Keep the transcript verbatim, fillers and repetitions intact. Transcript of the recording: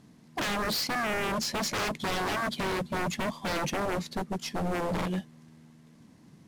عروسی ما سه ساعت گریه میکردیم چون خانجون گفته بود چوب داره.